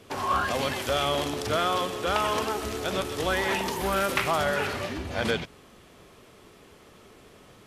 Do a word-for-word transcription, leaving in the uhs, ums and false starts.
I went down, down, down, and the flames went higher, and it